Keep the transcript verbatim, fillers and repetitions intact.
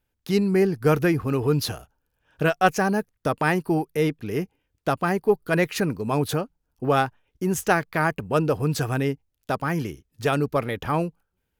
किनमेल गर्दै हुनुहुन्छ र अचानक तपाईँको एपले तपाईँको कनेक्सन गुमाउँछ वा इन्स्टाकार्ट बन्द हुन्छ भने तपाईँले जानुपर्ने ठाउँ